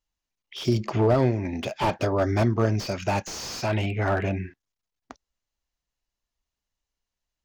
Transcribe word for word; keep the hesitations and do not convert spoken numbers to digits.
He groaned at the remembrance of that sunny garden.